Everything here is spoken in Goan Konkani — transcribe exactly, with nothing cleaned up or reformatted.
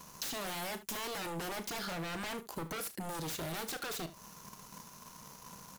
हिवाळ्यांतलें लंडनाचें हवामान खूबच निर्शेलाचें कशें